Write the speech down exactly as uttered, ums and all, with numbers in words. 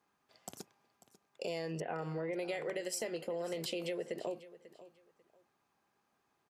And um, we're going to get rid of the semicolon and change it with an O.